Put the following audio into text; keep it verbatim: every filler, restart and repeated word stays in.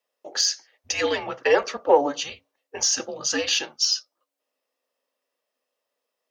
books dealing with anthropology and civilizations.